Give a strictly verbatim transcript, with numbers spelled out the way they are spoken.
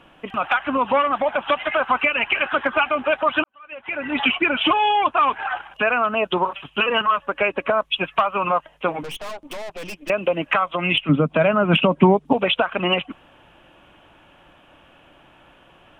Ataca no bola, na volta só para Keres, Keres foi caçado, um pré-posto na área, Keres nisto expira, chuta out! Терена не е добро състояние, но аз така и така ще спазвам това, което съм обещал до Велик ден да не казвам нищо за терена, защото обещаха ми нещо.